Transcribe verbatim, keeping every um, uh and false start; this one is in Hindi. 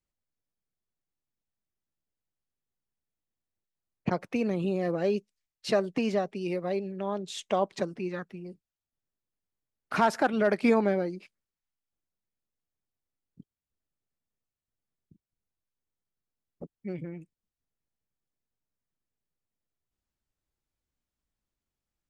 थकती नहीं है भाई, चलती जाती है भाई, नॉन स्टॉप चलती जाती है। खासकर लड़कियों में भाई। हम्म हम्म।